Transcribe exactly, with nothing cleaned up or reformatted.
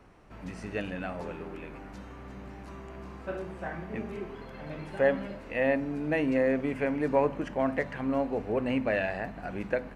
Decision लेना होगा लोगों लेके। सर फैमिली फैम नहीं, अभी फैमिली बहुत कुछ कांटेक्ट हम लोगों को हो नहीं पाया है अभी तक।